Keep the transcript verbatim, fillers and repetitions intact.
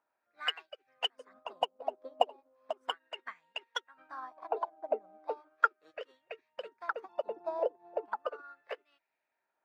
like và sẵn nhẹ đăng ký kênh Sẵn Bậy, đồng thời anh em bình luận thêm ý kiến để kênh phát triển thêm. Cảm ơn anh em.